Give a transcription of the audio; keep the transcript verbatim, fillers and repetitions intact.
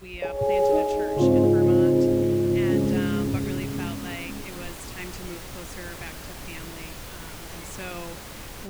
We uh, planted a church in Vermont, and um, but really felt like it was time to move closer back to family. Um, and so